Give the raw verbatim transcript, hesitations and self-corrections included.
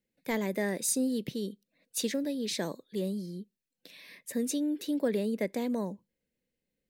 带来的新 E P， 其中的一首《涟漪》。曾经听过涟漪的 demo，